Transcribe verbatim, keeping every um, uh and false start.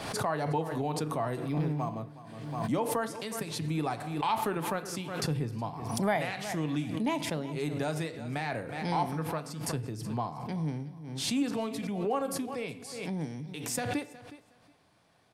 car, y'all both go into the car, you and his mama. Your first instinct should be like, offer the front seat to his mom. Right. Naturally. Naturally. It doesn't matter. Mm-hmm. Offer the front seat to his mom. Mm-hmm. She is going to do one or two things. Mm-hmm. Accept it